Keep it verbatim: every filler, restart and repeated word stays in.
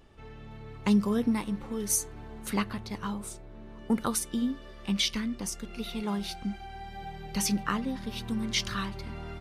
Ein goldener Impuls flackerte auf, und aus ihm entstand das göttliche Leuchten, das in alle Richtungen strahlte.